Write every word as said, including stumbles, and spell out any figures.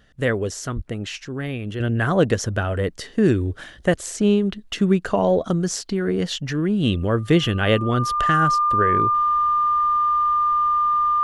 There was something strange and analogous about it, too, that seemed to recall a mysterious dream or vision I had once passed through.